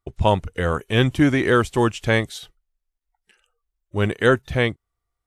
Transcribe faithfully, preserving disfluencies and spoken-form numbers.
We'll pump air into the air storage tanks. When air tank